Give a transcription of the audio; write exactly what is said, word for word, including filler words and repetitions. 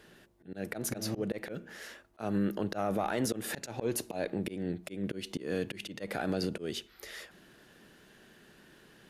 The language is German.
eine ganz, ganz hohe Decke. Ähm, und da war ein so ein fetter Holzbalken, ging, ging durch die, äh, durch die Decke einmal so durch.